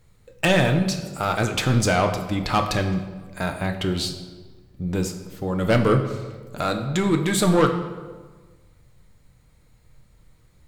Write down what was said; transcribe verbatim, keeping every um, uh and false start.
And uh, as it turns out, the top ten uh, actors this for November uh, do do some work